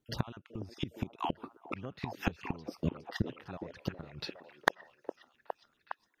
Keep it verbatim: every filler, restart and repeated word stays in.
Digitale Poesie wird auch Glottisverschluss oder Knicklaut genannt.